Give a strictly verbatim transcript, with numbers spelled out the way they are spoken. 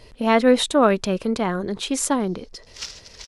He had her story taken down and she signed it.